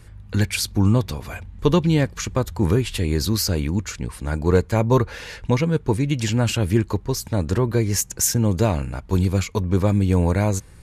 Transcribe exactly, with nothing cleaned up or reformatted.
lecz wspólnotowe. Podobnie jak w przypadku wejścia Jezusa i uczniów na górę Tabor, możemy powiedzieć, że nasza wielkopostna droga jest synodalna, ponieważ odbywamy ją raz